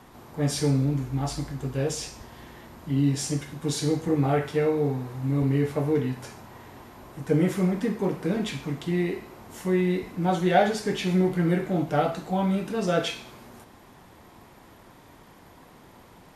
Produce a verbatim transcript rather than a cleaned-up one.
conhecer o mundo o máximo que pudesse, e sempre que possível para o mar, que é o meu meio favorito. E também foi muito importante porque foi nas viagens que eu tive o meu primeiro contato com a minha Transat.